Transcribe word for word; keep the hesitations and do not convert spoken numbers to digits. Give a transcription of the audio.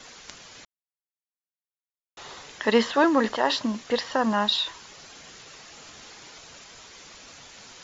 Рисуй мультяшный персонаж.